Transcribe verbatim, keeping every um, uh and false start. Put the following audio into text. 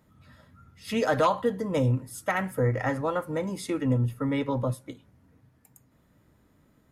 She adopted the name "Stanford" as one of many pseudonyms for Mabel Busby.